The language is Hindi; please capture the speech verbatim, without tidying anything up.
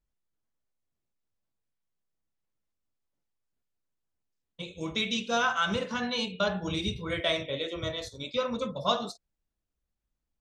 ओटीटी का आमिर खान ने एक बात बोली थी थोड़े टाइम पहले जो मैंने सुनी थी और मुझे बहुत